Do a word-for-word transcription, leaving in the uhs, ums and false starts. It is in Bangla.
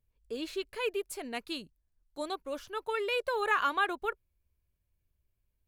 এই শিক্ষাই দিচ্ছেন নাকি? কোনও প্রশ্ন করলেই তো ওরা আমার ওপর